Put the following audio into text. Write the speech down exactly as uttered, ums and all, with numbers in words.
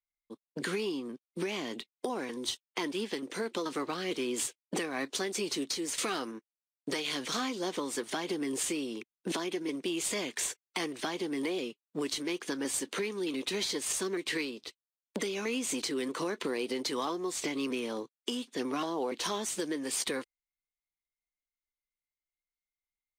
green, red, orange, and even purple varieties. There are plenty to choose from. They have high levels of vitamin C, vitamin B six, and vitamin A, which make them a supremely nutritious summer treat. They are easy to incorporate into almost any meal. Eat them raw or toss them in the stir